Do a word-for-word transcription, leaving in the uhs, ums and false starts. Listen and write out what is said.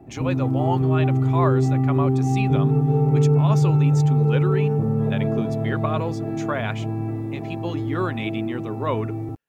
enjoy the long line of cars that come out to see them, which also leads to littering that includes beer bottles, trash, and people urinating near the road